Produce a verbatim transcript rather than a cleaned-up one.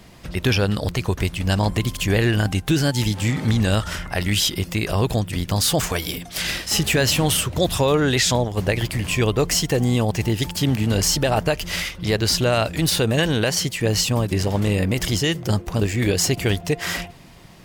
Les deux jeunes ont écopé d'une amende délictuelle. L'un des deux individus mineurs a lui été reconduit dans son foyer. Situation sous contrôle. Les chambres d'agriculture d'Occitanie ont été victimes d'une cyberattaque il y a de cela une semaine. La situation est désormais maîtrisée d'un point de vue sécurité.